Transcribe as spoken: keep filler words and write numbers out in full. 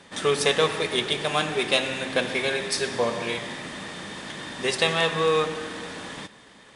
Through set of at command we can configure its baud rate. This time I have uh,